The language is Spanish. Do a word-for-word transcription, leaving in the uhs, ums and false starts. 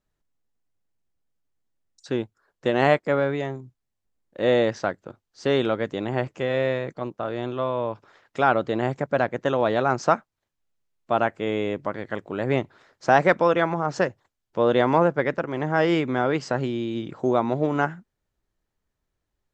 Sí, tienes que ver bien. Eh, exacto. Sí, lo que tienes es que contar bien los... Claro, tienes que esperar que te lo vaya a lanzar para que, para que calcules bien. ¿Sabes qué podríamos hacer? Podríamos, después que termines ahí, me avisas y jugamos una.